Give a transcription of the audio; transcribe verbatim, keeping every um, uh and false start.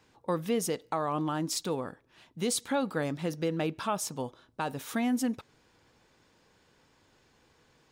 or visit our online store. This program has been made possible by the friends and